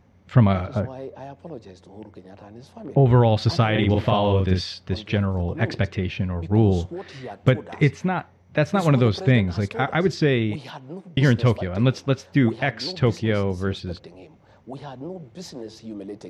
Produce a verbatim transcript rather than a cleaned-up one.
from a, a why I apologize to Uhuru Kenyatta and his family. Overall society will follow this this general expectation or rule, but it's not. That's not one of those things. Like I, I would say here in Tokyo, and let's let's do ex Tokyo versus. We had no business humiliating